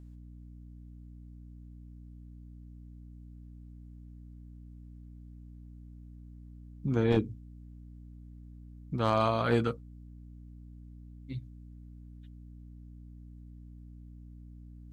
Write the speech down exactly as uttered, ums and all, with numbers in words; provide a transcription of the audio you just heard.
ده ايه ده؟ ده ايه ده؟